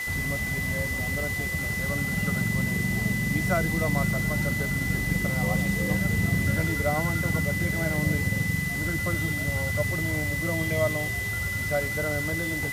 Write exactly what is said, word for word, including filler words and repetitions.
శ్రీమతి అందరం చేస్తున్న సేవలను దృష్టిలో పెట్టుకొని ఈసారి కూడా మా సర్పంచ్ అభ్యర్థులు గెలిపిస్తారని ఆశిస్తున్నాం. ఎందుకంటే ఈ గ్రామం అంటే ఒక ప్రత్యేకమైన ఉంది. ఎందుకంటే ఇప్పటికి ఒకప్పుడు మేము ముగ్గురం ఉండేవాళ్ళం, ఈసారి ఇద్దరం ఎమ్మెల్యేలు